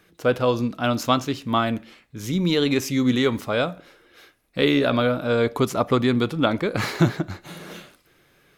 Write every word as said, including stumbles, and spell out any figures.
zwanzig einundzwanzig mein siebenjähriges Jubiläum feiere. Hey, einmal äh, kurz applaudieren bitte, danke.